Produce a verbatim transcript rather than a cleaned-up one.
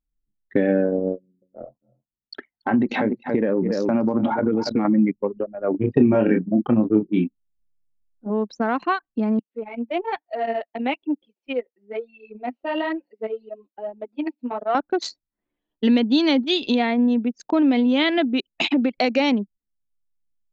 ك عندِك حاجات كتيرة أوي، بس أنا برضه حابب أسمع منِّك برضه، أنا لو جيت المغرب ممكن أزور إيه؟ هو بصراحة يعني في عندنا آآ أماكن كتير زي مثلًا زي آآ مدينة مراكش، المدينة دي يعني بتكون مليانة ب بالأجانب.